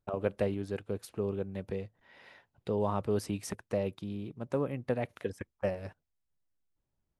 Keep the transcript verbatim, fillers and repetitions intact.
Allow करता है user को एक्सप्लोर करने पे। तो वहाँ पे वो सीख सकता है कि मतलब वो इंटरेक्ट कर सकता है।